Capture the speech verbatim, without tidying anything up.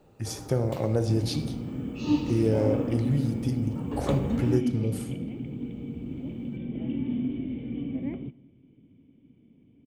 Et c'était un, un asiatique. Et, euh, et lui, il était mais, complètement fou.